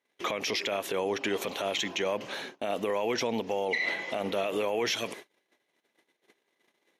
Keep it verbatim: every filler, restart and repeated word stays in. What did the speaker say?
Council staff, they always do a fantastic job. Uh, they're always on the ball, and uh, they always have